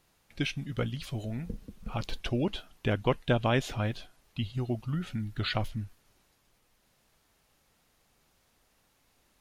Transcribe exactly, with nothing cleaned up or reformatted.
In ägyptischen Überlieferungen hat Thot, der Gott der Weisheit, die Hieroglyphen geschaffen.